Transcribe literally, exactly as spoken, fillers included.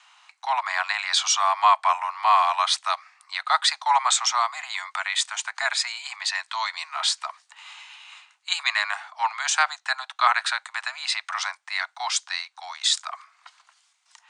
Kolme ja neljäsosaa maapallon maa-alasta ja kaksi kolmasosaa meriympäristöstä kärsii ihmisen toiminnasta. Ihminen on myös hävittänyt kahdeksankymmentäviisi prosenttia kosteikoista.